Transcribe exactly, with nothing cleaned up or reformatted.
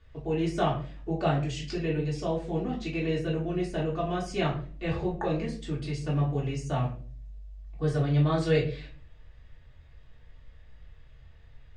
Police ukanti ushicilelo nge-cellphone wajikeleza nobonisa lokaMasiya erhuqwa ngesithuthi samapolisa. Kwezamanye amazwe